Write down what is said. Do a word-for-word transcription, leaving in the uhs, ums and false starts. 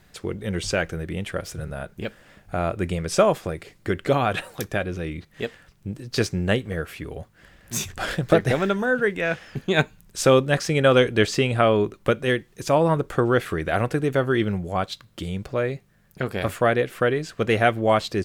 would intersect and they'd be interested in that. Yep. Uh, the game itself, like, good God, like that is a yep. just nightmare fuel. but they're they, coming to murder you. Yeah. So next thing you know, they're they're seeing how, but they're it's all on the periphery. I don't think they've ever even watched gameplay okay. of Friday at Freddy's. What they have watched is